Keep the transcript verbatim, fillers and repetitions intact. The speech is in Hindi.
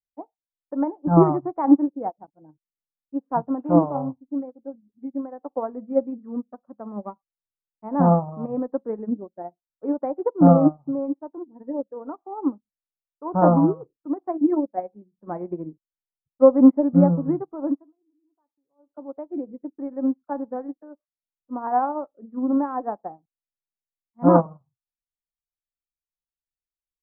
तो मैंने इसी हाँ। वजह से कैंसिल किया था अपना, इस साल से मैं तो ये नहीं हाँ। कहूँगी क्योंकि मेरे को तो दीदी मेरा तो कॉलेज ही अभी जून तक खत्म होगा, है ना, हाँ। मई में तो प्रीलिम्स होता है। ये होता है कि जब हाँ। मेंस मेंस का तुम भर रहे होते हो ना फॉर्म, तो हाँ। तभी तुम्हें चाहिए होता है कि तुम्हारी डिग्री प्रोविंशियल भी या कुछ भी, तो प्रोविंशियल में मिल नहीं पाती। और कब होता है कि जैसे प्रीलिम्स का रिजल्ट तुम्हारा जून में आ जाता है, है ना, हाँ।